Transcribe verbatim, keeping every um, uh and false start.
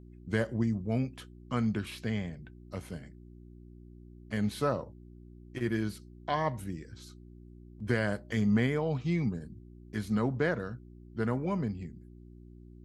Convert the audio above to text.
that we won't understand a thing. And so it is obvious that a male human is no better than a woman human.